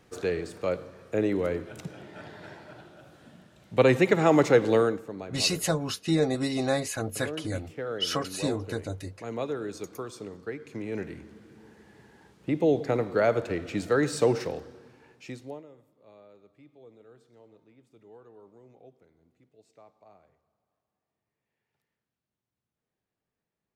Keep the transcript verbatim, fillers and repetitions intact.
days, but anyway. But I think of how much I've learned from my mother. Bizitza guztian ibili naiz antzerkian, zortzi urtetatik. My mother is a person of great community. People kind of gravitate. She's very social. She's one of uh, the people in the nursing home that leaves the door to her room open and people stop by.